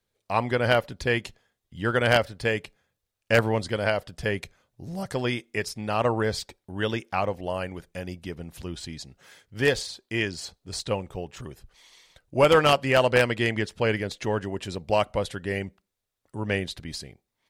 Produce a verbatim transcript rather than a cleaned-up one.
I'm going to have to take, you're going to have to take, everyone's going to have to take. Luckily, it's not a risk really out of line with any given flu season. This is the stone cold truth. Whether or not the Alabama game gets played against Georgia, which is a blockbuster game, remains to be seen.